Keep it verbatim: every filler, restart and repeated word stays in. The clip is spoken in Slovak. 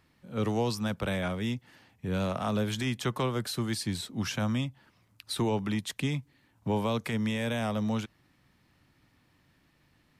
rôzne prejavy, ale vždy čokoľvek súvisí s ušami, sú obličky vo veľkej miere, ale môže